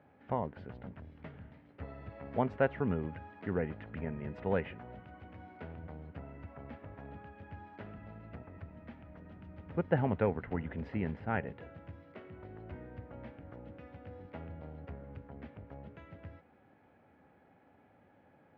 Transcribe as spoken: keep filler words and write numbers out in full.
fog system. Once that's removed, you're ready to begin the installation. Flip the helmet over to where you can see inside it.